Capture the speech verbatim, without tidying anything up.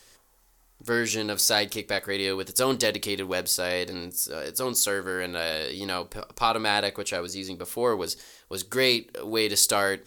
version of Side Kickback Radio with its own dedicated website and its, uh, its own server. And, uh, you know, Podomatic, which I was using before, was was great way to start.